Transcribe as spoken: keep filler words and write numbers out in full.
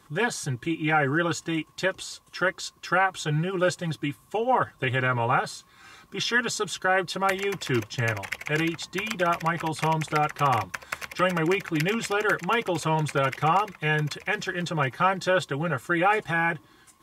this and P E I Real Estate tips, tricks, traps, and new listings before they hit M L S, be sure to subscribe to my YouTube channel at h d dot michaels homes dot com. Join my weekly newsletter at michaels homes dot com, and to enter into my contest to win a free iPad,